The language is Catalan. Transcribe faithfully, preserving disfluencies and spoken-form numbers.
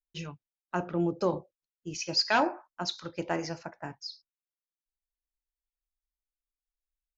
el promotor i, si escau, els propietaris afectats.